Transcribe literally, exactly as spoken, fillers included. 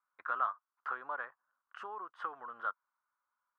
कला थंय मरे चोर उत्सव म्हणून जाता.